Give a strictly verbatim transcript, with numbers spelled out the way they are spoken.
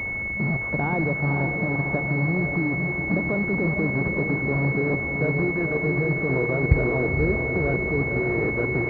na Austrália, com relação aos Estados Unidos, da quanto tempo existe a questão de... Stati Uniti dopo cento novanta e nove, ecco che da